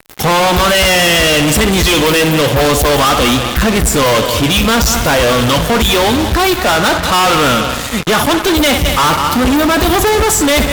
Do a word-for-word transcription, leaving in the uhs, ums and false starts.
このね、にせんにじゅうごねんの放送もあといっかげつを切りましたよ。残りよんかいかな、多分。いや、本当にね、あっという間でございますね。